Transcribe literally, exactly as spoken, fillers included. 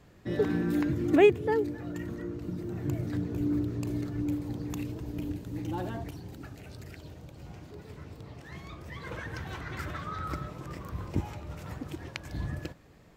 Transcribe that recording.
Wait lang.